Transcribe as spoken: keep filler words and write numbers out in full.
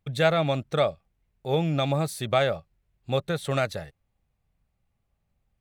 ପୂଜାର ମନ୍ତ୍ର 'ଓଁ ନମଃ ଶିବାୟ' ମୋତେ ଶୁଣାଯାଏ ।